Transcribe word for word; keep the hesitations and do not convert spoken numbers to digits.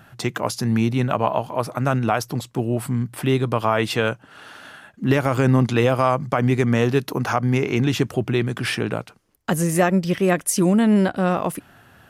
Tick aus den Medien, aber auch aus anderen Leistungsberufen, Pflegebereiche, Lehrerinnen und Lehrer bei mir gemeldet und haben mir ähnliche Probleme geschildert. Also Sie sagen, die Reaktionen äh, auf